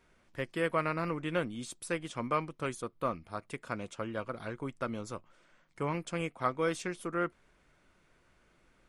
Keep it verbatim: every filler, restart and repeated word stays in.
백 개에 관한 한 우리는 이십 세기 전반부터 있었던 바티칸의 전략을 알고 있다면서 교황청이 과거의 실수를